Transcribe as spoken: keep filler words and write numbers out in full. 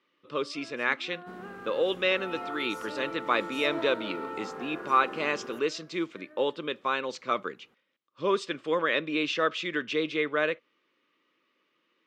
Postseason action? The Old Man and the Three, presented by B M W, is the podcast to listen to for the ultimate finals coverage. Host and former N B A sharpshooter J J Redick